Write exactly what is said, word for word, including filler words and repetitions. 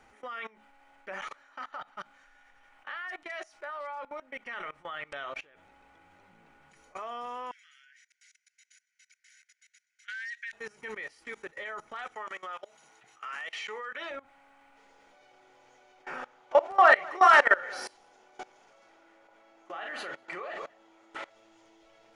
flying battle... I guess Balrog would be kind of a flying battleship. Oh... I bet this is gonna be a stupid air platforming level. I sure do. Oh boy, gliders! Gliders are good.